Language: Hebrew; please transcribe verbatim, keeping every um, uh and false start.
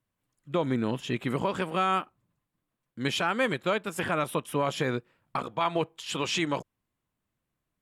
דומינוס, שהיא כביכול חברה משעממת, לא הייתה צריכה לעשות תשואה של ארבע מאות ושלושים אחוז.